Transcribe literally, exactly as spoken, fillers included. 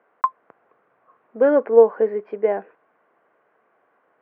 Было плохо из-за тебя.